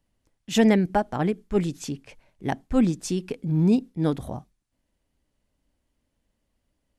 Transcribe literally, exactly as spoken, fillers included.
Je n'aime pas parler politique. La politique nie nos droits.